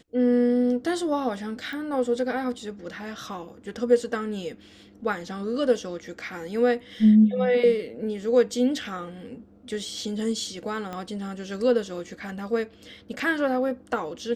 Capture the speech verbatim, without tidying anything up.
嗯，但是我好像看到说这个爱好其实不太好，就特别是当你晚上饿的时候去看，因为因嗯，为你如果经常就形成习惯了，然后经常就是饿的时候去看，它会，你看的时候它会导致